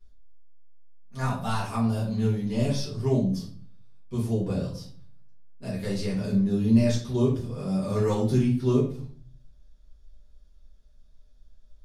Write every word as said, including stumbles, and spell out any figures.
Nou, waar hangen miljonairs rond, bijvoorbeeld? Nou, dan kan je zeggen een miljonairsclub, uh, een Rotary Club.